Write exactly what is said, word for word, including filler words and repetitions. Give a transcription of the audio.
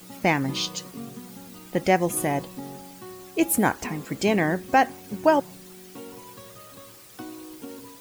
famished. The devil said, "It's not time for dinner, but, well,